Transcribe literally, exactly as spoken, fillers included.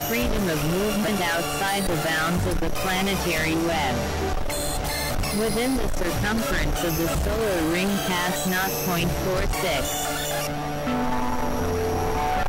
freedom of movement outside the bounds of the planetary web. Within the circumference of the solar ring pass zero point four six.